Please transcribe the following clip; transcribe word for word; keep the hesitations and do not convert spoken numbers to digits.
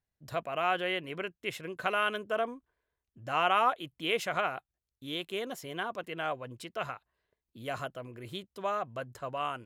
युद्धपराजयनिवृत्तिशृङ्खलानन्तरं दारा इत्येषः एकेन सेनापतिना वञ्चितः, यः तं गृहीत्वा बद्धवान्।